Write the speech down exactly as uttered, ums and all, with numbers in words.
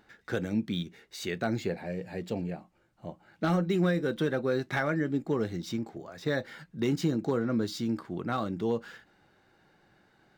可能比写当选还还重要。哦，然后另外一个最大关系，台湾人民过得很辛苦啊，现在年轻人过得那么辛苦，那很多